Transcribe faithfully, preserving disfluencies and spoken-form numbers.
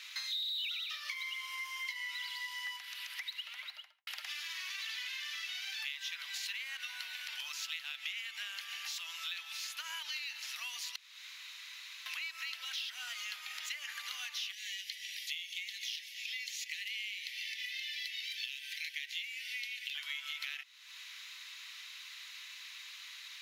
Вечером в среду после обеда сон для усталых взрослых. Мы приглашаем тех, кто отчаян, дикие джунгли скорей. Крокодилы, львы и горы.